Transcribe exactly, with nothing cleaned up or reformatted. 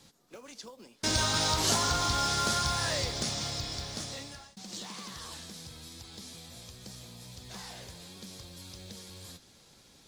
Nobody told me.